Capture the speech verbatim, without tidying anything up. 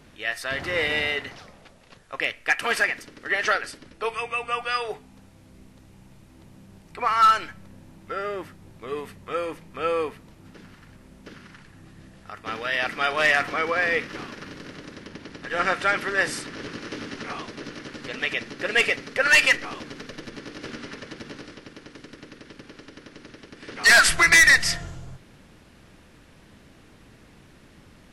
Yes, I did. Okay, got twenty seconds. We're gonna try this. Go, go, go, go, go. Come on. Move, move, move, move. Out of my way, out of my way, out of my way. I don't have time for this. Gonna make it, gonna make it, gonna make it. Yes, we made it.